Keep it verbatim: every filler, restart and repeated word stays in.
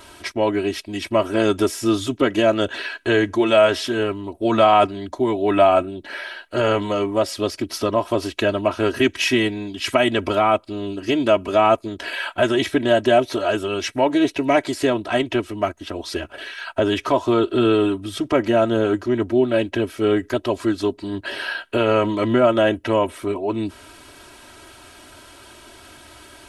Schmorgerichten. Ich mache äh, das äh, super gerne. Äh, Gulasch, ähm, Rouladen, Kohlrouladen. Ähm, äh, was, was gibt's da noch, was ich gerne mache? Rippchen, Schweinebraten, Rinderbraten. Also ich bin ja der, also Schmorgerichte mag ich sehr und Eintöpfe mag ich auch sehr. Also ich koche äh, super gerne grüne Bohneneintopfe, Kartoffelsuppen, ähm, Möhreneintopf und